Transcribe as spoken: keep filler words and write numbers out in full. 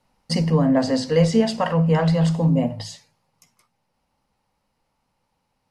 Se situen les esglésies parroquials i els convents.